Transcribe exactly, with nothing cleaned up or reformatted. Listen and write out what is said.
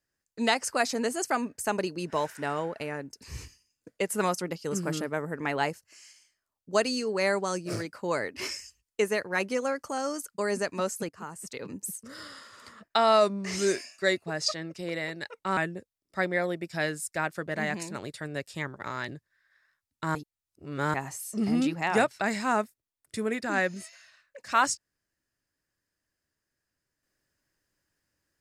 Next question. This is from somebody we both know, and it's the most ridiculous mm-hmm. question I've ever heard in my life. What do you wear while you record? Is it regular clothes or is it mostly costumes? Um, great question, Kaden. Um, primarily because, God forbid, mm-hmm. I accidentally turn the camera on. Um, yes, mm-hmm. and you have. Yep, I have. Too many times. Cost.